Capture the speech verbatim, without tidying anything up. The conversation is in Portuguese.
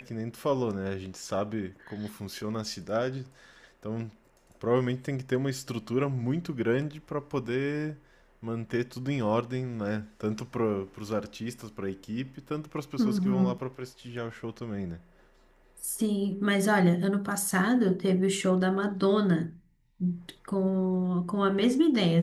que nem tu falou, né? A gente sabe como funciona a cidade, então provavelmente tem que ter uma estrutura muito grande para poder manter tudo em ordem, né? Tanto para os artistas, para a equipe, tanto para as pessoas que vão lá Uhum. para prestigiar o show também, né? Sim, mas olha, ano passado teve o show da Madonna com, com a mesma ideia.